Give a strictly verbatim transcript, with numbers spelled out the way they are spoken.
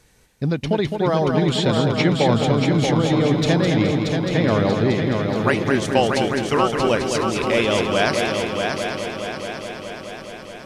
In the twenty-four hour news center, Jim Barnes, News Radio ten eighty, K R L D. The Rangers fall to third place in the A L West.